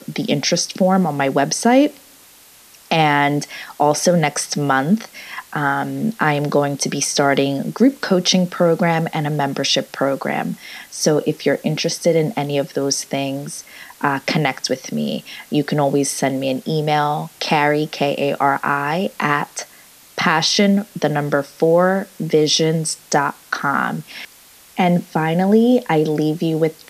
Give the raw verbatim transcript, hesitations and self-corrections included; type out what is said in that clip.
the interest form on my website. And also next month, um, I am going to be starting a group coaching program and a membership program. So if you're interested in any of those things, uh, connect with me. You can always send me an email, Kari, K A R I, at passion, the number four, visions dot com. And finally, I leave you with